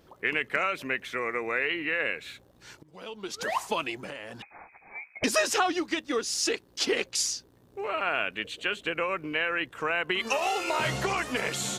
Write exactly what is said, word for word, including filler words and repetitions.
In a cosmic sort of way, yes. Well, Mister Funny Man, is this how you get your sick kicks? What? It's just an ordinary crabby... Oh, my goodness!